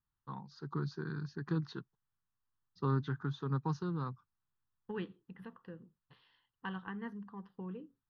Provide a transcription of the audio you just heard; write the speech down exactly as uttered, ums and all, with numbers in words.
Non, c'est quoi, c'est c'est quel type? Ça veut dire que ce n'est pas sévère. Oui, exactement. Alors, un asthme contrôlé.